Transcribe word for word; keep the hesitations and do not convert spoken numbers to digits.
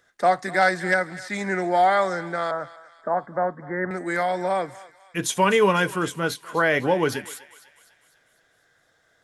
talk to guys we haven't seen in a while, and uh, talk about the game that we all love. It's funny, when I first met Craig, what was it,